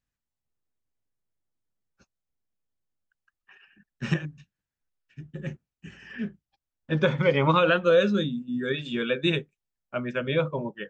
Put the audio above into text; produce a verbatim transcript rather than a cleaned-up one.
Entonces veníamos hablando de eso y, y yo, y yo les dije a mis amigos como que,